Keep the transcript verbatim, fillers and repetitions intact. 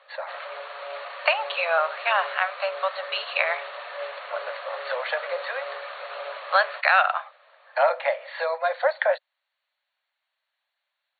So. Thank you. Yeah, I'm thankful to be here. Wonderful. So shall we get to it? Let's go. Okay, so my first question